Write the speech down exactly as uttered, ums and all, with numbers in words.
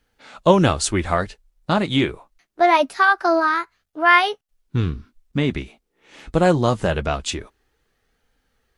Oh no, sweetheart, not at you. But I talk a lot, right? Hmm, maybe. But I love that about you.